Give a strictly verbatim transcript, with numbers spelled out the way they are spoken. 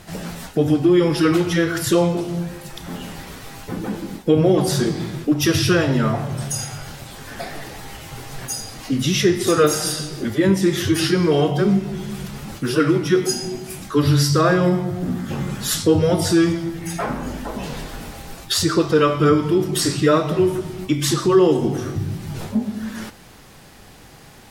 powodują, że ludzie chcą pomocy, ucieszenia. I dzisiaj coraz więcej słyszymy o tym, że ludzie korzystają z pomocy psychoterapeutów, psychiatrów i psychologów.